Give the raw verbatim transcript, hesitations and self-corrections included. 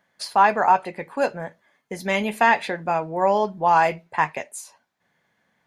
fiber optic equipment is manufactured by World Wide Packets.